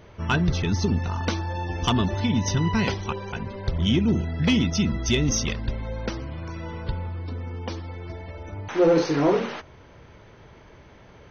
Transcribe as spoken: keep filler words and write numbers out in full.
安全送达，他们配枪带款，一路历尽艰险。我想